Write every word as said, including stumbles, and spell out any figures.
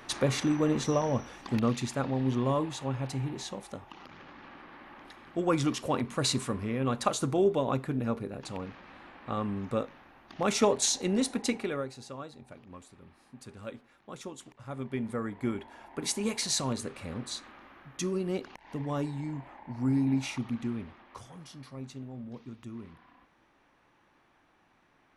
especially when it's lower. You'll notice that one was low, so I had to hit it softer. Always looks quite impressive from here, and I touched the ball, but I couldn't help it that time. Um, but my shots in this particular exercise, in fact most of them today, my shots haven't been very good. But it's the exercise that counts. Doing it the way you really should be doing. Concentrating on what you're doing.